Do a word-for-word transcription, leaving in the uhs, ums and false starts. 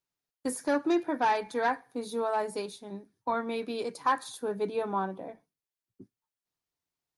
The scope may provide direct visualization or may be attached to a video monitor.